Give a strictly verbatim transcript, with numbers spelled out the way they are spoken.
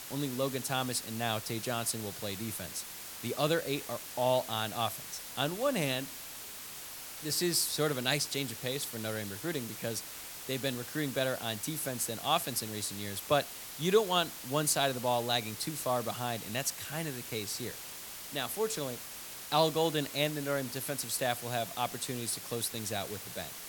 Only Logan Thomas and now Tate Johnson will play defense. The other eight are all on offense. On one hand, this is sort of a nice change of pace for Notre Dame recruiting because they've been recruiting better on defense than offense in recent years, but you don't want one side of the ball lagging too far behind, and that's kind of the case here. Now, fortunately, Al Golden and the Notre Dame defensive staff will have opportunities to close things out with the bench.